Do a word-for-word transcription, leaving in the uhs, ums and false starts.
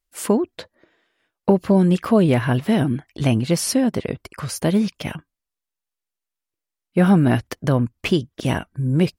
fot och på Nicoya-halvön längre söderut i Costa Rica. Jag har mött de pigga, mycket